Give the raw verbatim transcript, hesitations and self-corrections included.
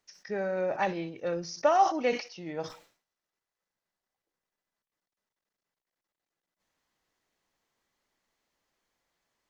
Que, allez, euh, sport ou lecture?